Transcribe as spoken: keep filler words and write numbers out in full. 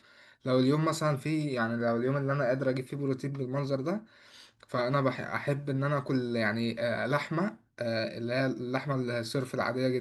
لو اليوم مثلا فيه، يعني لو اليوم اللي انا قادر اجيب فيه بروتين بالمنظر ده، فانا بح- احب ان انا اكل يعني آه، لحمه، آه، اللي هي اللحمه الصرف العاديه